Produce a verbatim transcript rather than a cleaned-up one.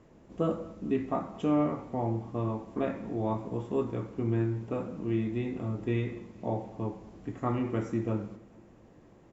third departure from her flat was also documented within a day of her becoming president